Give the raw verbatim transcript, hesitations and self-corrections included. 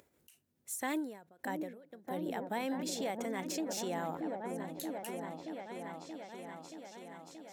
Saniya baƙa da rodin fari a bayan bishiya tana cin ciyawa.